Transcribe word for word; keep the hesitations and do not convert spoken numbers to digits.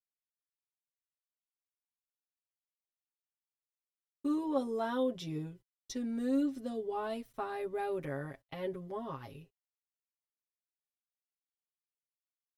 Who allowed you to move the Wi-Fi router and why?